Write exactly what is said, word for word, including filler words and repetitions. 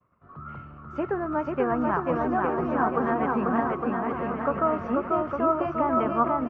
生徒の町では今、フェスが行われています。ここ、新生協定館でも